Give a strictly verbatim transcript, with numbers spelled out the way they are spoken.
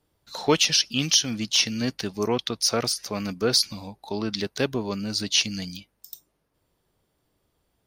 Хочеш іншим відчинити ворота Царства Небесного, коли для тебе вони зачинені?